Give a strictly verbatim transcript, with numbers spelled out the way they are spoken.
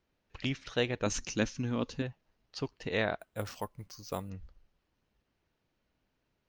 Briefträger das Kläffen hörte, zuckte er erschrocken zusammen.